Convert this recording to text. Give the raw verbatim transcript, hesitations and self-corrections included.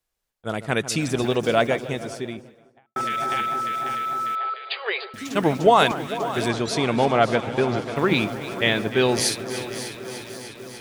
then I kind of teased it a little bit. I got Kansas City. Number one, because as you'll see in a moment, I've got the Bills at three, and the Bills